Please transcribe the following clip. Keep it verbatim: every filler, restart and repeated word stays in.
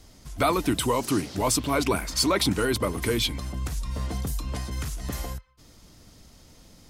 Valid through twelve three while supplies last. Selection varies by location.